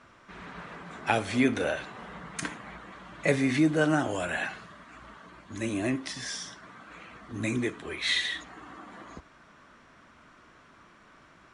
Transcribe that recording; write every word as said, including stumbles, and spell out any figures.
A vida é vivida na hora, nem antes, nem depois.